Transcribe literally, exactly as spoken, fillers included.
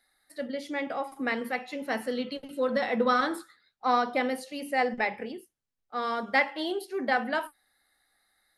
establishment of manufacturing facility for the advanced uh, chemistry cell batteries uh, that aims to develop